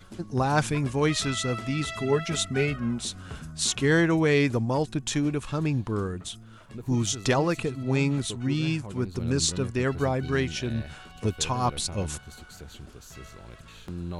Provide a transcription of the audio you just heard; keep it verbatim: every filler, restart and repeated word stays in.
laughing voices of these gorgeous maidens scared away the multitude of hummingbirds, whose delicate wings wreathed with the mist of their vibration the tops of